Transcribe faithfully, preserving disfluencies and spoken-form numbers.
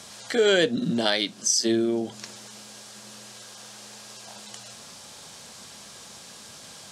Good night, Zoo.